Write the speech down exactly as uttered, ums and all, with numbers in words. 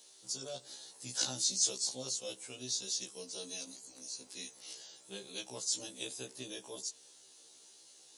წერა დიდხანს იცოცხლას მათ შორის ეს იყო ძალიან ესეთი რეკორდსმენი, ერთ-ერთი რეკორდს